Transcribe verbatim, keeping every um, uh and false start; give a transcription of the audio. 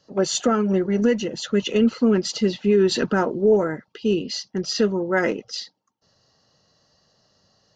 was strongly religious, which influenced his views about war, peace, and civil rights.